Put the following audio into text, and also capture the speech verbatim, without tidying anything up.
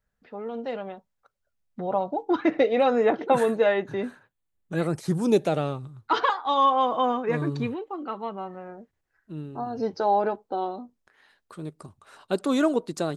별론데 이러면 뭐라고? 이러는 약간 뭔지 알지? 약간 기분에 따라, 어어어 약간 어, 기분판가 봐 나는. 아 음, 진짜 어렵다. 그러니까. 아, 또 이런 것도 있잖아.